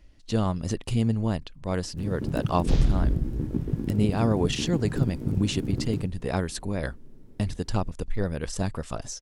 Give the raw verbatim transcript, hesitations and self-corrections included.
Jom, as it came and went, brought us nearer to that awful time, and the hour was surely coming when we should be taken to the outer square, and to the top of the pyramid of sacrifice.